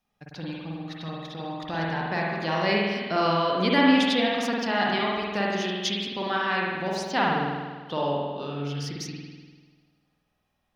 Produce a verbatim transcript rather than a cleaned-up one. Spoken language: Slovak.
to niekomu, kto, kto, kto aj tápe ako ďalej. Uh, nedá mi ešte ako sa ťa neopýtať, že či ti pomáha aj vo vzťahu to, uh, že si psy